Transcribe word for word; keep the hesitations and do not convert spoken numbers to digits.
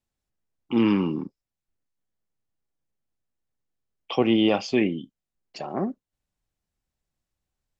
うん。取りやすいじゃん。